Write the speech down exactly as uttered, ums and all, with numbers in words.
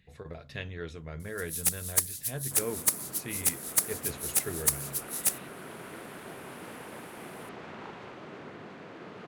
for about ten years of my marriage, and then I just had to go see if this was true or not.